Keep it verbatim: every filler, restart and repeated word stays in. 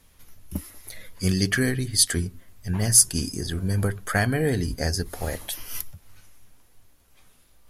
In literary history, Anansky is remembered primarily as a poet.